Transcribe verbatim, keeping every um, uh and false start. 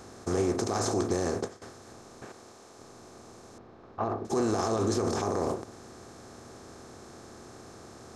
ميت تطلع اسمه وتنام. كل عضله جسمك بتتحرك.